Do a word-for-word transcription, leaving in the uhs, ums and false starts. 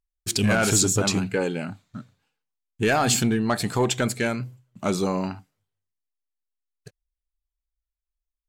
Immer ja, das ist einfach geil, ja. Ja, ich finde, ich mag den Coach ganz gern. Also